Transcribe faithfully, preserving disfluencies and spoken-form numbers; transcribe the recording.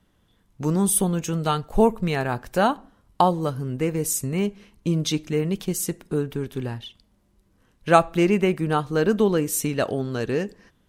Bunun sonucundan korkmayarak da Allah'ın devesini, inciklerini kesip öldürdüler. Rableri de günahları dolayısıyla onları